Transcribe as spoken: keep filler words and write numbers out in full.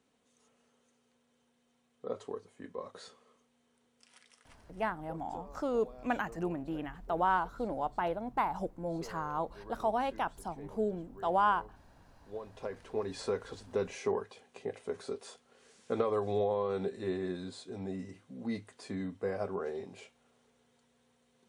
That's worth a few bucks. อย่างเลยหมอคือมันอาจจะดูเหมือนดีนะแต่ว่าคือหนูว่าไปตั้งแต่หกโมงเช้าแล้วเขาก็ให้กลับสองทุ่มแต่ว่า one type twenty-six is dead short can't fix it another one is in the weak to bad range